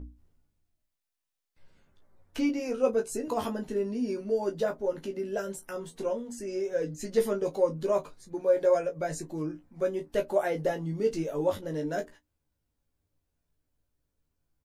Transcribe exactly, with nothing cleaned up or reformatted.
kii di Robertson koo xamante ne nii moo jàppoon kii di Lance Armstrong si si jëfandikoo drogue bu mooy dawal bicycle ba ñu teg ko ay daan yu métti wax na ne nag